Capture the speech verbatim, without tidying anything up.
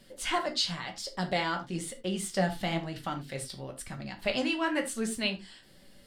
Let's have a chat about this Easter Family Fun Festival that's coming up. For anyone that's listening